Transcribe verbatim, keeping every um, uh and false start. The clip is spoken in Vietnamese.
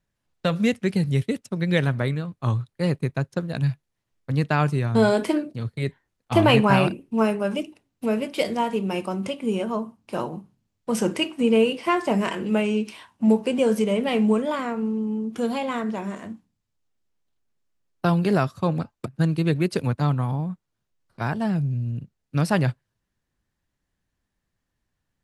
tâm huyết với cả nhiệt huyết trong cái người làm bánh nữa không? Ờ, cái này thì tao chấp nhận ha. Còn như tao thì ờ, Ờ, thế nhiều khi thế ở mày như tao ấy, ngoài ngoài ngoài viết ngoài viết truyện ra thì mày còn thích gì nữa không? Kiểu một sở thích gì đấy khác chẳng hạn, mày một cái điều gì đấy mày muốn làm, thường hay làm chẳng hạn. tao nghĩ là không á. Bản thân cái việc viết truyện của tao nó khá là ừm, nói sao nhỉ?